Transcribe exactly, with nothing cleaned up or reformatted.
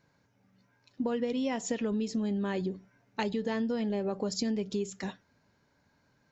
Volvería a hacer lo mismo en mayo, ayudando en la evacuación de Kiska.